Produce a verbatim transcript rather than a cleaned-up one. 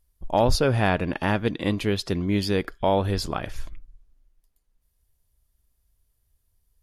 Also had an avid interest in music all his life.